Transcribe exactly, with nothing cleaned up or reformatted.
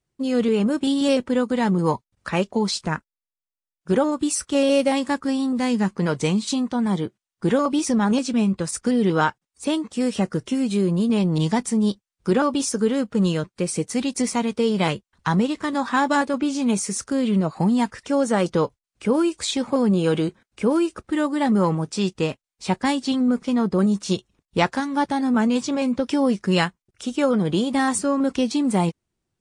による エムビーエー プログラムを開講した。グロービス経営大学院大学の前身となるグロービスマネジメントスクールはせんきゅうひゃくきゅうじゅうにねんにがつにグロービスグループによって設立されて以来、アメリカのハーバードビジネススクールの翻訳教材と教育手法による教育プログラムを用いて、社会人向けの土日、夜間型のマネジメント教育や企業のリーダー層向け人材、